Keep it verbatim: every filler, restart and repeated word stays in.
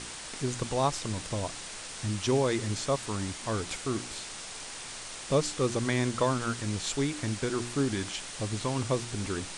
is the blossom of thought, and joy and suffering are its fruits. Thus does a man garner in the sweet and bitter fruitage of his own husbandry.